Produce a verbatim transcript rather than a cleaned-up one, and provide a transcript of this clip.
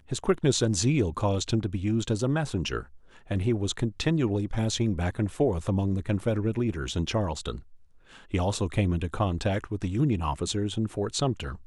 His quickness and zeal caused him to be used as a messenger, and he was continually passing back and forth among the Confederate leaders in Charleston. He also came into contact with the Union officers in Fort Sumter.